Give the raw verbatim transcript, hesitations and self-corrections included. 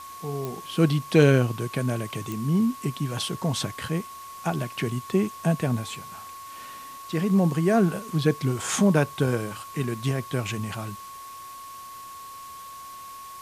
aux auditeurs de Canal Académie et qui va se consacrer à l'actualité internationale. Thierry de Montbrial, vous êtes le fondateur et le directeur général